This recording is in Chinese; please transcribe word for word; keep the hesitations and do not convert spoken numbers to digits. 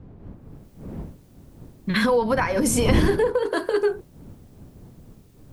我不打游戏。